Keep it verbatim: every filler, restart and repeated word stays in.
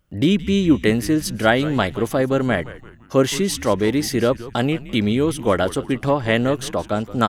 D P utensils drying microfibre mat, Hershey's strawberry syrup आनी टिमिओस गोडाचो पिठो हे नग स्टॉकांत नात.